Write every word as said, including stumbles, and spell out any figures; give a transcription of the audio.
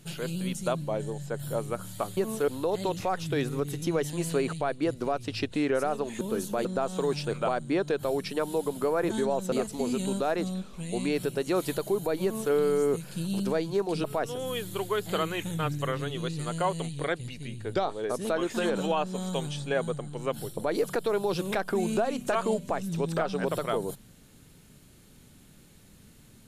Шествит добавился Казахстан. Но тот факт, что из двадцати восьми своих побед двадцать четыре раза, то есть досрочных да. побед, это очень о многом говорит. Бивался, нет, сможет ударить, умеет это делать. И такой боец э, вдвойне может опасен. Ну и с другой стороны, пятнадцать поражений, восемь нокаутом, пробитый, как да, говорится. Абсолютно верно. Власов в том числе об этом позаботился. Боец, который может как и ударить, так да. и упасть. Вот скажем, да, вот такой правда. вот.